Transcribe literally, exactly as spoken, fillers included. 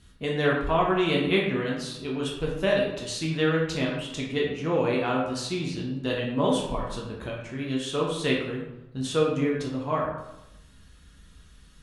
In their poverty and ignorance, it was pathetic to see their attempts to get joy out of the season that in most parts of the country is so sacred and so dear to the heart.